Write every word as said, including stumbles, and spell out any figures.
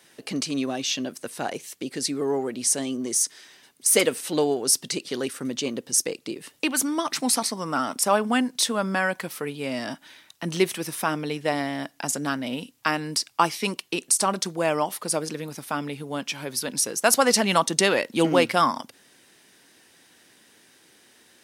a continuation of the faith because you were already seeing this set of flaws, particularly from a gender perspective? It was much more subtle than that. So I went to America for a year and lived with a family there as a nanny. And I think it started to wear off because I was living with a family who weren't Jehovah's Witnesses. That's why they tell you not to do it. You'll mm. wake up.